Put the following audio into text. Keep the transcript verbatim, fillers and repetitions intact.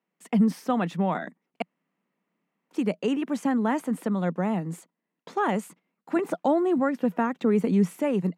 and so much more. fifty to eighty percent less than similar brands. Plus, Quince only works with factories that use safe and